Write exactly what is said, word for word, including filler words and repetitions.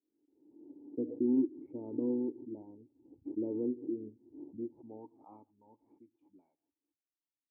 The two Shadowlands levels in this mode are not pitch black.